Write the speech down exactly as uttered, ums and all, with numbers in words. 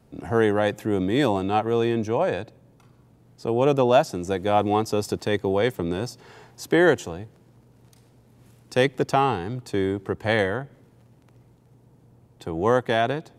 hurry right through a meal and not really enjoy it. So what are the lessons that God wants us to take away from this spiritually? Take the time to prepare, to work at it,